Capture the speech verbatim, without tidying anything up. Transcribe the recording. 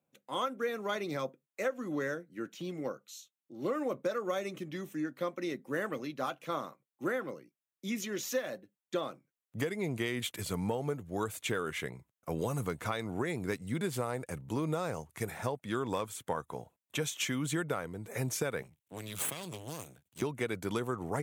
On-brand writing help everywhere your team works. Learn what better writing can do for your company at Grammarly dot com. Grammarly. Easier said, done. Getting engaged is a moment worth cherishing. A one-of-a-kind ring that you design at Blue Nile can help your love sparkle. Just choose your diamond and setting. When you found the one, you'll get it delivered right